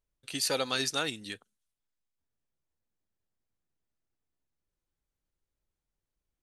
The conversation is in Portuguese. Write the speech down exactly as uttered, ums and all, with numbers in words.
que isso era mais na Índia.